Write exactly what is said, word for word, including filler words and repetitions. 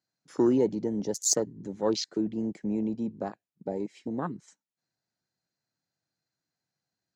Hopefully, I didn't just set the voice coding community back by a few months.